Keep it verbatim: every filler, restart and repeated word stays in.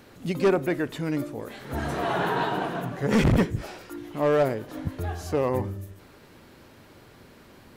you get a bigger tuning fork. Okay? All right. So